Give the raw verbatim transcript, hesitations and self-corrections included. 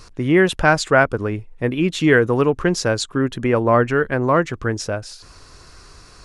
The years passed rapidly, and each year the little princess grew to be a larger and larger princess.